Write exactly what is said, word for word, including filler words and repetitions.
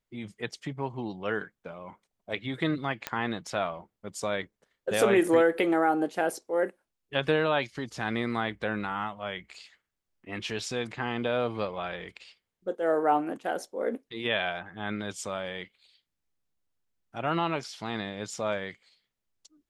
you've, it's people who lurk though. Like you can like kind of tell. It's like if somebody's like, lurking around the chessboard. Yeah, they're like pretending like they're not like interested, kind of, but like. But they're around the chessboard. Yeah, and it's like, I don't know how to explain it. It's like,